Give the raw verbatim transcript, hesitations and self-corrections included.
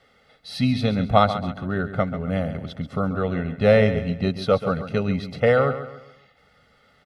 season and possibly career come to an end. It was confirmed earlier today that he did suffer an Achilles tear